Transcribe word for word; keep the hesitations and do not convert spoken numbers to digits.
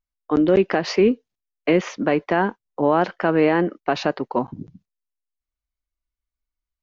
Ondo ikasi, ez baita oharkabean pasatuko.